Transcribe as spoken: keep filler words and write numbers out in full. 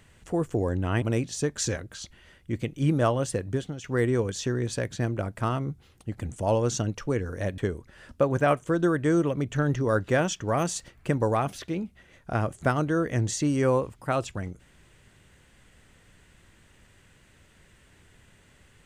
four four nine eight six six. You can email us at businessradio at sirius x m dot com. You can follow us on Twitter at too. But without further ado, let me turn to our guest, Ross Kimborofsky, uh, founder and C E O of CrowdSpring.